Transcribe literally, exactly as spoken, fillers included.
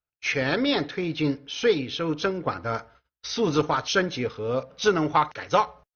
全面推进税收征管的数字化升级和智能化改造。